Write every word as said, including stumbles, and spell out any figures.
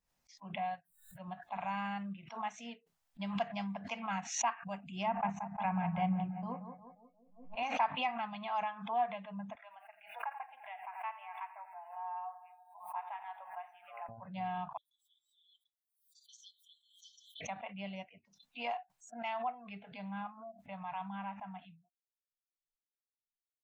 udah gemeteran gitu, masih nyempet-nyempetin masak buat dia pas Ramadan gitu. Eh tapi yang namanya orang tua udah gemeter-gemeter gitu kan pasti berantakan ya, kacau balau gitu, pasangan atau pas di dapurnya capek dia lihat itu, dia senewen gitu, dia ngamuk, dia marah-marah sama ibu.